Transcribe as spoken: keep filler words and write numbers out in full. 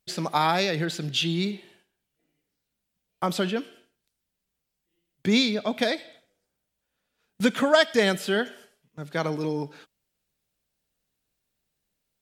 some I, I hear some G. I'm sorry, Jim? B, okay. The correct answer, I've got a little